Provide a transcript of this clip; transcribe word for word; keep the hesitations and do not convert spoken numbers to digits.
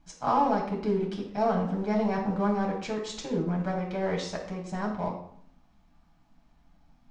It's all I could do to keep Ellen from getting up and going out of church too when Brother Garish set the example.